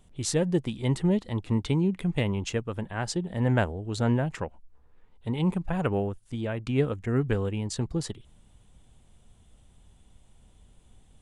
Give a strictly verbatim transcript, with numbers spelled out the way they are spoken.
He said that the intimate and continued companionship of an acid and a metal was unnatural, and incompatible with the idea of durability and simplicity.